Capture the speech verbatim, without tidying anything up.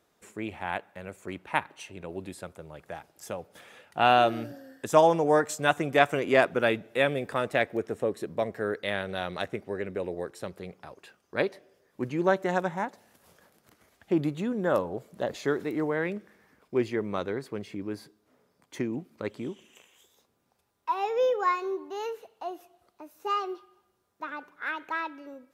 free hat and a free patch. You know, we'll do something like that. So um, it's all in the works, nothing definite yet, but I am in contact with the folks at Bunker, and um, I think we're going to be able to work something out, right? Would you like to have a hat? Hey, did you know that shirt that you're wearing was your mother's when she was two, like you? Everyone, this is a scent that I got in